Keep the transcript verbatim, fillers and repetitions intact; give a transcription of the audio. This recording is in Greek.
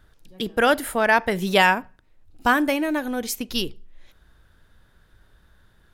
Η πρώτη φορά, παιδιά, πάντα είναι αναγνωριστική.